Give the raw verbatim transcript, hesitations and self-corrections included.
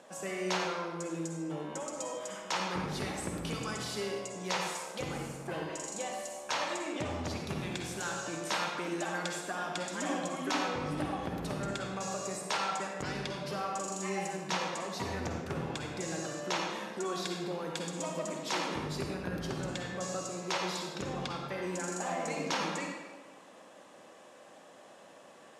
I say I don't really know. I'm a chick, so kill my shit, yes, get my flow, yes. She giving me sloppy, toppy, let her stop it. I don't flop, told her the motherfucker stop it. I ain't gon' drop them years and dope. Oh, she gonna blow my dick like a flute. Who is she going to motherfucking shoot? She gonna choose on that motherfucking yeah. She kill on my baby, I'm like.